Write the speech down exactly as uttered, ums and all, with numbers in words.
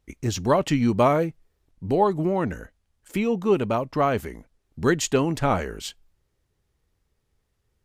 is brought to you by Borg Warner. Feel good about driving. Bridgestone Tires.